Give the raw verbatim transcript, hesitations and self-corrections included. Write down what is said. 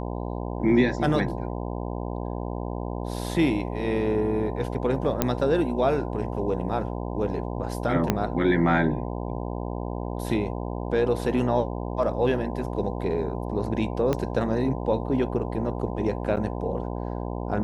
Un día cincuenta. Ah, no. Sí, eh, es que por ejemplo, el matadero igual, por ejemplo, huele mal, huele bastante claro, mal. Huele mal. Sí, pero sería una hora. Obviamente es como que los gritos te traen un poco y yo creo que no comería carne por